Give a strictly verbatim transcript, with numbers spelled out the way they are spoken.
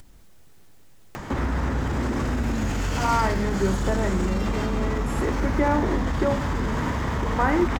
Ai, meu Deus, peraí. É, porque é o que eu mais